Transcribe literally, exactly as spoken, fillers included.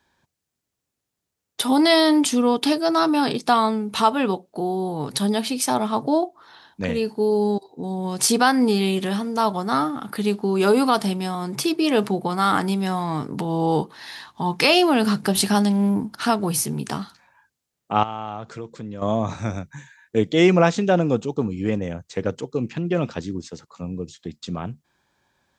저는 주로 퇴근하면 일단 밥을 먹고 저녁 식사를 하고 네. 그리고 뭐 집안일을 한다거나 그리고 여유가 되면 티비를 보거나 아니면 뭐 어, 게임을 가끔씩 하는 하고 있습니다. 아, 그렇군요. 네, 게임을 하신다는 건 조금 의외네요. 제가 조금 편견을 가지고 있어서 그런 걸 수도 있지만.